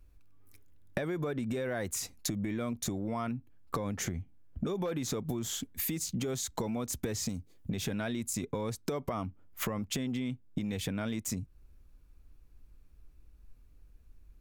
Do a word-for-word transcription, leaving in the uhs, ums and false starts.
Everybody get right to belong to one country. Nobody suppose fit just comot person nationality or stop am from changing im nationality.